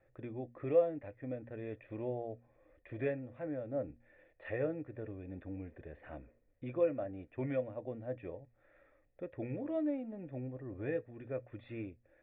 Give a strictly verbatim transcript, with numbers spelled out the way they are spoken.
그리고 그러한 다큐멘터리의 주로 주된 화면은 자연 그대로 있는 동물들의 삶, 이걸 많이 조명하곤 하죠. 또 동물원에 있는 동물을 왜 우리가 굳이